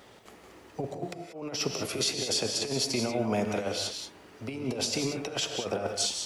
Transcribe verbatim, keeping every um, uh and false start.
Ocupa una superfície de set-cents dinou metres, vint decímetres quadrats.